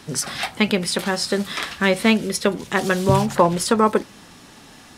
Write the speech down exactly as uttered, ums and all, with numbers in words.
Thank you, Mister Preston. I thank Mister Edmund Wong for Mister Robert